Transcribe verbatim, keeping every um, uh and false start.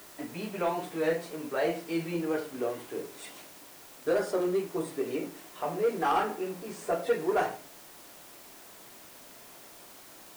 and B belongs to H implies A B inverse belongs to H. जरा समझने की कोशिश करिए, हमने नॉन एम्प्टी सबसेट बोला है,